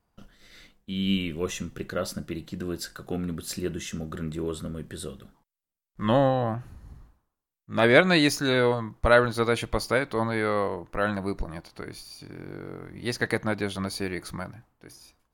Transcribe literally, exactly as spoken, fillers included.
и, в общем, прекрасно перекидывается к какому-нибудь следующему грандиозному эпизоду. Ну, наверное, если он правильную задачу поставит, он ее правильно выполнит. То есть, есть какая-то надежда на серию X-Men. То есть,